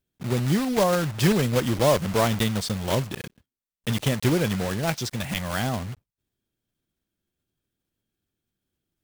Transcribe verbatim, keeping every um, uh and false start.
when you are doing what you love, and Bryan Danielson loved it, and you can't do it anymore, you're not just going to hang around.